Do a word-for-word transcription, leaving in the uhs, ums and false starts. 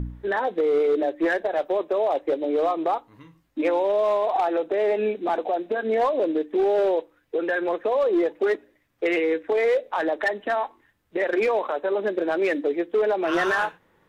de la ciudad de Tarapoto hacia Moyobamba. Uh-huh. Llegó al hotel Marco Antonio, donde estuvo, donde almorzó, y después eh, fue a la cancha de Rioja a hacer los entrenamientos. Yo estuve en la mañana ah.